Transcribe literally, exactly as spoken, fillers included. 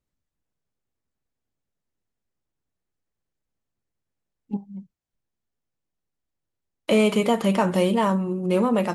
Ê, thế ta thấy cảm thấy là nếu mà mày cảm